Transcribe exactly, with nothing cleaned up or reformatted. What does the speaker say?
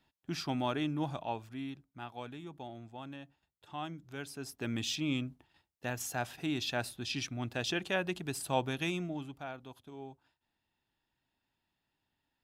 تو شماره نه آوریل مقاله‌ای با عنوان Time versus the Machine در صفحه شصت و شش منتشر کرده که به سابقه این موضوع پرداخته و